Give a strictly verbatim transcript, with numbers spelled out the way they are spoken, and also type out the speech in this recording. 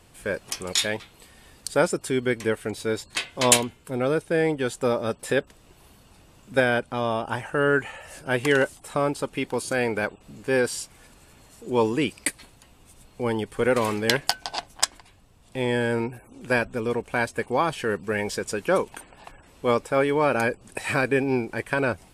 fit. Okay, so that's the two big differences. Um, another thing, just a, a tip that uh, I heard, I hear tons of people saying that this will leak when you put it on there, and that the little plastic washer it brings, it's a joke. Well, tell you what, I I didn't I kind of